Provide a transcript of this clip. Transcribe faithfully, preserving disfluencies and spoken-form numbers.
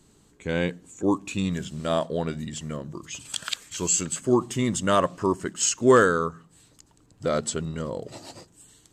Okay, fourteen is not one of these numbers. So since fourteen is not a perfect square, that's a no.